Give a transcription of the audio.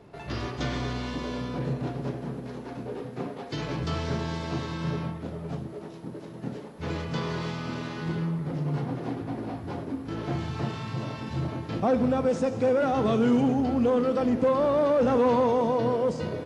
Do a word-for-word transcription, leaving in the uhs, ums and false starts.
Alguna vez se quebraba de un organito la voz.